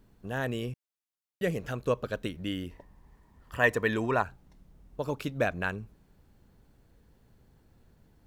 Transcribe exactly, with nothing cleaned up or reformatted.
หน้านี้ยังเห็นทำตัวปกติดีใครจะไปรู้ล่ะว่าเขาคิดแบบนั้น